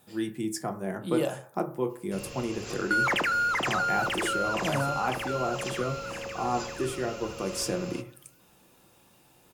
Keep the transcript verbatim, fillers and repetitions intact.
repeats come there. But yeah. I'd book, you know, twenty to thirty uh, at the show. Uh-huh. I feel at the show. Um, this year I booked like seventy.